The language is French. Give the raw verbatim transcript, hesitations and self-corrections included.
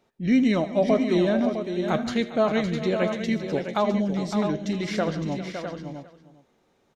L'Union européenne a préparé une directive pour harmoniser le téléchargement.